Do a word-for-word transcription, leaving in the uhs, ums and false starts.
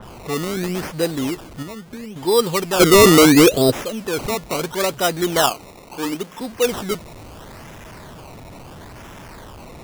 ಕೊನೆ ನಿಮಿಷದಲ್ಲಿ ಗೋಲ್ ಹೊಡೆದಾಗ ನನಗೆ ಆ ಸಂತೋಷ ಪಡ್ಕೊಳಕ್ಕಾಗ್ಲಿಲ್ಲ. ಕುಣಿದು ಕುಪ್ಪಳಿಸಿಬಿಟ್ಟು